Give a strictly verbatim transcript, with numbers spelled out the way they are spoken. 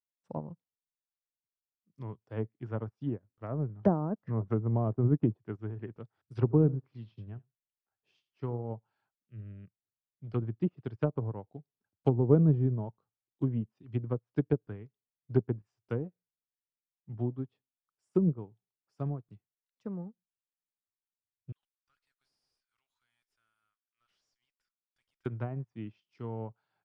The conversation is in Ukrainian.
слово. Ну, так як і зараз є, правильно? Так. Ну, це мала цим закінчити взагалі-то. Зробили дослідження, що м, до дві тисячі тридцятого року половина жінок у віці від двадцяти п'яти до п'ятдесяти будуть сингл, самотні. Чому? Ну, так якось рухається наш світ, такі тенденції, що